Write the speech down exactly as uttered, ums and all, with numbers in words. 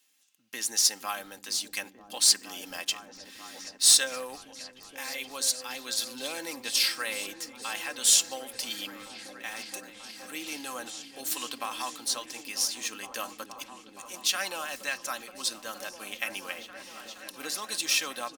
business environment as you can possibly imagine. So I was I was learning the trade. I had a small team. I didn't really know an awful lot about how consulting is usually done, but it, in China at that time it wasn't done that way anyway. But as long as you showed up